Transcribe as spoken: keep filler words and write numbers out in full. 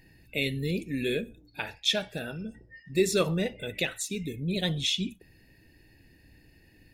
est né le à Chatham, désormais un quartier de Miramichi.